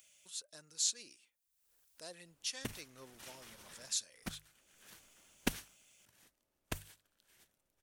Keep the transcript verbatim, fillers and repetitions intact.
and the sea, that enchanting little volume of essays.